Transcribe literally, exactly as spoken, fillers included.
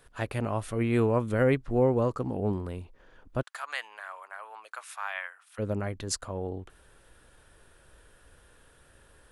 I can offer you a very poor welcome only, but come in now, and I will make a fire, for the night is cold."